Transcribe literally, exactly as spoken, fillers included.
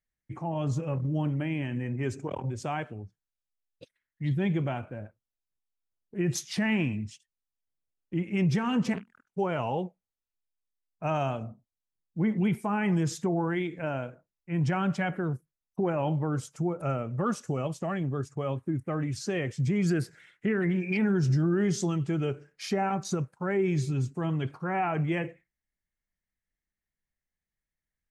because of one man and his twelve disciples. You think about that. It's changed. In John chapter twelve, uh, we, we find this story uh, in John chapter twelve, verse, tw- uh, verse twelve, starting in verse twelve through thirty-six. Jesus, here he enters Jerusalem to the shouts of praises from the crowd, yet